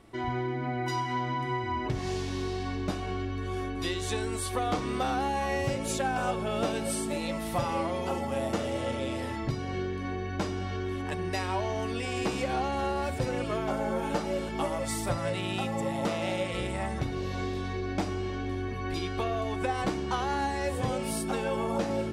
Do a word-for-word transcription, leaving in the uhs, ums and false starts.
Visions from my childhood seem far away, and now only a glimmer of a sunny day. People that I once knew